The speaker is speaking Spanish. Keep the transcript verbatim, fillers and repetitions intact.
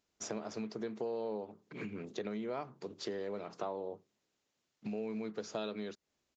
hace, hace mucho tiempo que no iba porque, bueno, ha estado muy, muy pesada la universidad.